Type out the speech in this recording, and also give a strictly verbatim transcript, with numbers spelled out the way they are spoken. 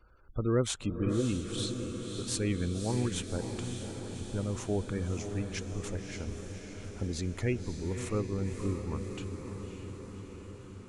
Paderewski believes that save in one respect, the pianoforte has reached perfection and is incapable of further improvement.